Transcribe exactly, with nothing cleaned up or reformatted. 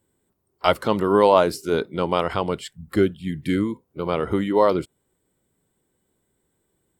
I've come to realize that no matter how much good you do, no matter who you are, there's